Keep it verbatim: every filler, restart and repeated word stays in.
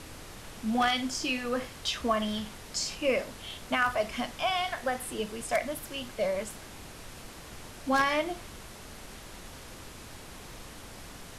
one to twenty-two. Now if I come in, let's see, if we start this week, there's one,